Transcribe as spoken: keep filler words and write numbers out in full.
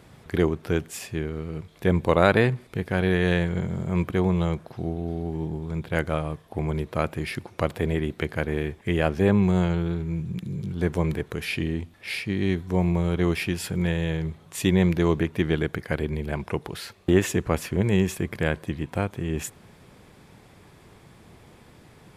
greutăți temporare pe care împreună cu întreaga comunitate și cu partenerii pe care îi avem le vom depăși și vom reuși să ne ținem de obiectivele pe care ni le-am propus. Este pasiune, este creativitate, este